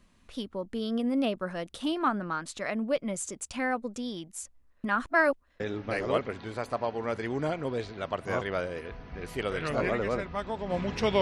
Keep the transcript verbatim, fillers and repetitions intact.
People being in the neighborhood came on the monster and witnessed its terrible deeds. Nahbar. El da igual, pero si tú estás tapado por una tribuna, no ves la parte de arriba de, del cielo del estadio. Vale, vale. Paco, como mucho